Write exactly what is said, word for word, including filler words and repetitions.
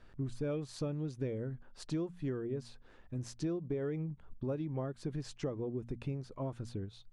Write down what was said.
Roussel's son was there, still furious, and still bearing bloody marks of his struggle with the king's officers.